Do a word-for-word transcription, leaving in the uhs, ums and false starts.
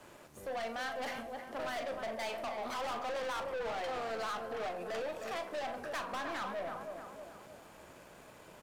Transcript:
สวยมากเลยทำไมถึงบันไดตกเอาเราก็เลยลาป่วยเออลาป่วยเลยแค่เดือนมันก็กลับบ้านหาหมอ